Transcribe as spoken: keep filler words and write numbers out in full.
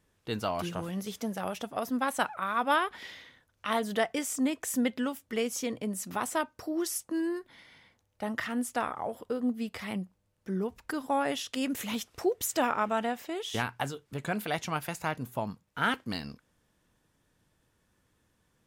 den Sauerstoff. Die holen sich den Sauerstoff aus dem Wasser. Aber, also da ist nichts mit Luftbläschen ins Wasser pusten. Dann kann es da auch irgendwie kein Blubgeräusch geben. Vielleicht pupst da aber der Fisch. Ja, also wir können vielleicht schon mal festhalten, vom Atmen